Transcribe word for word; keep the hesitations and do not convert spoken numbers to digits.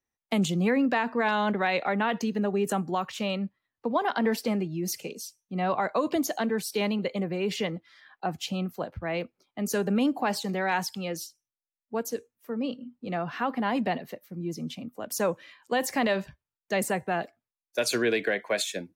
engineering background, right, are not deep in the weeds on blockchain, but want to understand the use case, you know, are open to understanding the innovation of Chainflip, right? And so the main question they're asking is, what's it for me? You know, how can I benefit from using Chainflip? So let's kind of dissect that. That's a really great question.